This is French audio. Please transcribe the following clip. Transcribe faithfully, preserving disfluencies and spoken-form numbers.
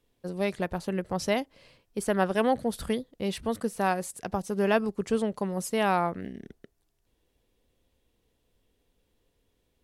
Ça se voyait que la personne le pensait. Et ça m'a vraiment construit. Et je pense que ça, à partir de là, beaucoup de choses ont commencé à...